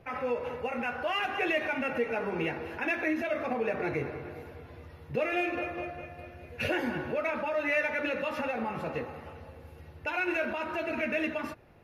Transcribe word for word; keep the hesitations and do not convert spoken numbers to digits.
के लिए कामना थे कर रुमिया আমি একটা হিসাবের কথা বলি আপনাকে ধরে নিন গোটা বড় এই এলাকা মিলে দশ হাজার মানুষ আছে তারা নিজের বাচ্চাদেরকে ডেইলি পাঁচ